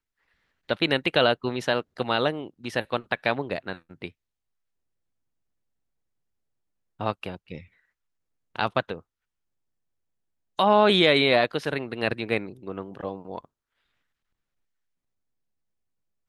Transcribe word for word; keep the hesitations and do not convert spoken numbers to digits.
Tapi nanti kalau aku misal ke Malang bisa kontak kamu nggak nanti? Oke, oke. Apa tuh? Oh iya iya, aku sering dengar juga nih Gunung Bromo.